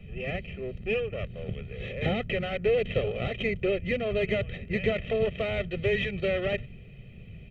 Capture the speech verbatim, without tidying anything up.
The actual build-up over there. How can I do it so? I can't do it. You know, they got, you got four or five divisions there, right?